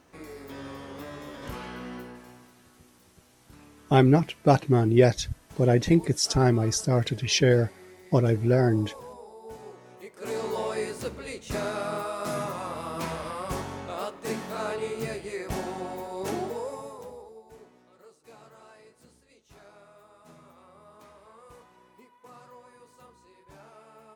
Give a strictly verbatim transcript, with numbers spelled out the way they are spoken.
I'm not Batman yet, but I think it's time I started to share what I've learned.